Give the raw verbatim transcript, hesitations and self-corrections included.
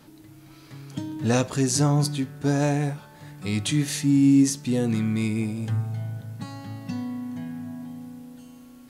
La présence du Père et du Fils bien-aimé.